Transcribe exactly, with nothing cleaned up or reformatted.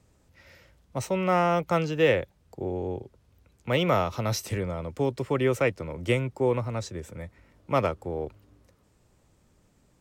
まあ、そんな感じでこう、まあ、今話してるのはあのポートフォリオサイトの原稿の話ですね。まだこう